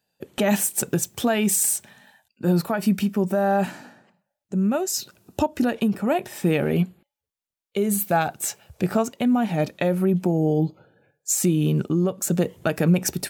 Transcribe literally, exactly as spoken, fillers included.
guests at this place. There was quite a few people there. The most popular incorrect theory is that because in my head every ball scene looks a bit like a mix between